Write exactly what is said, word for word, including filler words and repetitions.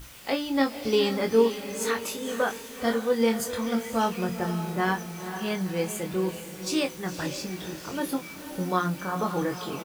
ꯑꯩꯅ ꯄ꯭ꯂꯦꯟ ꯑꯗꯨ ꯁꯥꯊꯤꯕ ꯇꯔꯕꯨꯂꯦꯟꯁ ꯊꯣꯛꯂꯛꯄ ꯃꯇꯝꯗ ꯍꯦꯟ ꯔꯦꯁ꯭ꯠ ꯑꯗꯨ ꯆꯦꯠꯅ ꯄꯥꯏꯁꯤꯟꯈꯤ ꯑꯃꯁꯨꯡ ꯍꯨꯃꯥꯡ ꯀꯥꯕ ꯍꯧꯔꯛꯈꯤ꯫